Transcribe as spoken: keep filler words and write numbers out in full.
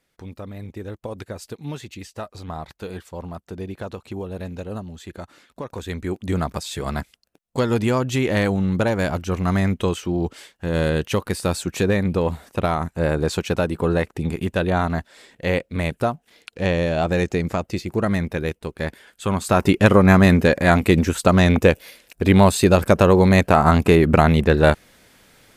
appuntamenti del podcast Musicista Smart, il format dedicato a chi vuole rendere la musica qualcosa in più di una passione. Quello di oggi è un breve aggiornamento su eh, ciò che sta succedendo tra eh, le società di collecting italiane e Meta. Eh, avrete infatti sicuramente letto che sono stati erroneamente e anche ingiustamente rimossi dal catalogo Meta anche i brani del